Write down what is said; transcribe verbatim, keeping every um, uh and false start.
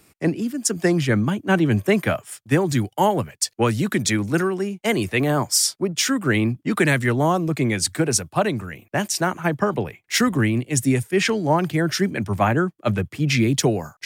and even some things you might not even think of. They'll do all of it, while you can do literally anything else. With TruGreen, you can have your lawn looking as good as a putting green. That's not hyperbole. TruGreen is the official lawn care treatment provider of the P G A Tour.